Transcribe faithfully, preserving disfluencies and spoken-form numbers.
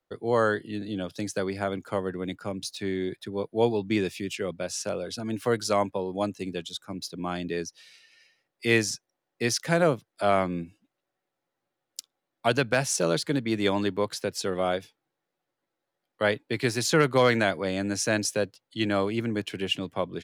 or you, you know things that we haven't covered when it comes to to what, what will be the future of bestsellers. I mean, for example, one thing that just comes to mind is is is kind of um, are the bestsellers going to be the only books that survive? Right, because it's sort of going that way in the sense that you know even with traditional publishing.